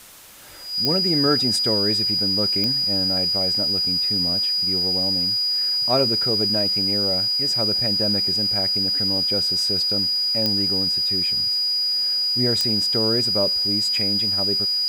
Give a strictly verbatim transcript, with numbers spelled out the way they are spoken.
One of the emerging stories, if you've been looking, and I advise not looking too much, it can be overwhelming, out of the COVID nineteen era is how the pandemic is impacting the criminal justice system and legal institutions. We are seeing stories about police changing how they